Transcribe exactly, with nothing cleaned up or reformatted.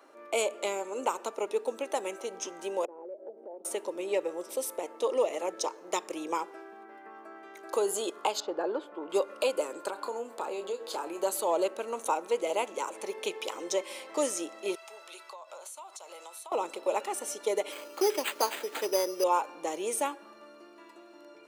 è eh, andata proprio completamente giù di morale, o forse, come io avevo il sospetto, lo era già da prima. Così esce dallo studio ed entra con un paio di occhiali da sole per non far vedere agli altri che piange, così il pubblico eh, social e non solo, anche quella casa si chiede: cosa sta succedendo a Darisa?